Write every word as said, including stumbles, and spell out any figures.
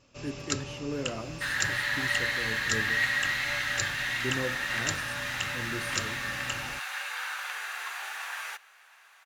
It initially runs as two separate projects: the North East and the South.